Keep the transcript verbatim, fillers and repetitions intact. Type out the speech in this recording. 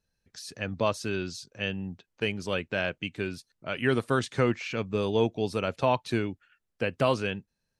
and buses and things like that, because uh, you're the first coach of the locals that I've talked to that doesn't.